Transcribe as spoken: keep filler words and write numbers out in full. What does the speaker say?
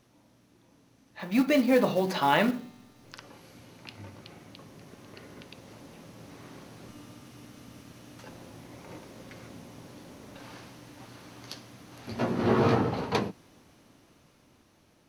Have you been here the whole time?